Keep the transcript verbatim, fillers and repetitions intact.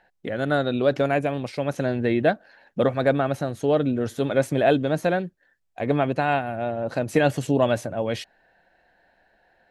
يعني انا دلوقتي لو انا عايز اعمل مشروع مثلا زي ده، بروح مجمع مثلا صور لرسوم رسم القلب مثلا، اجمع بتاع خمسين الف صوره مثلا او عشرين.